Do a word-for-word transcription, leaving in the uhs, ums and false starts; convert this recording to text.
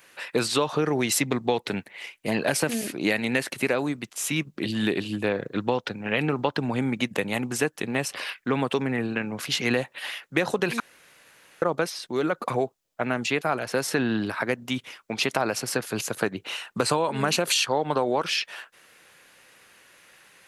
الظاهر ويسيب الباطن. يعني للأسف إمم. يعني ناس كتير أوي بتسيب ال ال الباطن، لإن الباطن مهم جدًا، يعني بالذات الناس اللي هم تؤمن إنه ما فيش إله، بياخد الح إمم. بس ويقول لك أهو أنا مشيت على أساس الحاجات دي، ومشيت على أساس الفلسفة دي، بس هو ما إمم. شافش، هو ما دوّرش